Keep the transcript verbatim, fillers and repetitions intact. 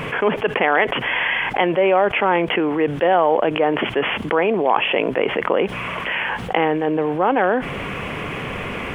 with the parent, and they are trying to rebel against this brainwashing, basically. And then the runner